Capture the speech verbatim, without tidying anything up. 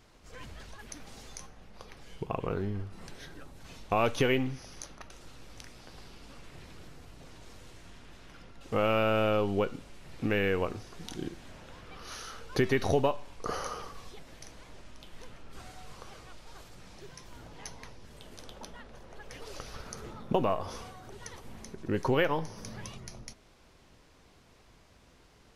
Ah bah oui. Ah Kirin. Euh ouais. Mais voilà. T'étais trop bas. Bon bah. Je vais courir hein.